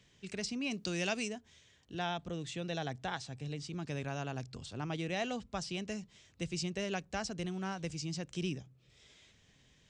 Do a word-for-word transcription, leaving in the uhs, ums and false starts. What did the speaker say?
el crecimiento y de la vida la producción de la lactasa, que es la enzima que degrada la lactosa. La mayoría de los pacientes deficientes de lactasa tienen una deficiencia adquirida.